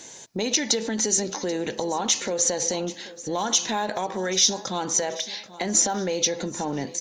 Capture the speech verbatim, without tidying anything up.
Major differences include launch processing, launch pad operational concept, and some major components.